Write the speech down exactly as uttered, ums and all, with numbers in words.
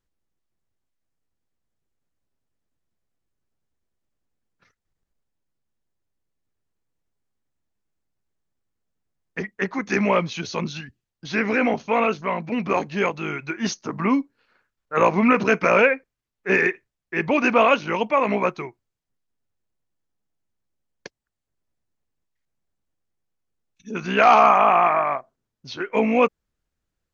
É- Écoutez-moi, monsieur Sanji. J'ai vraiment faim là, je veux un bon burger de, de East Blue. Alors vous me le préparez et, et bon débarras, je repars dans mon bateau. Je dis ah, j'ai au moins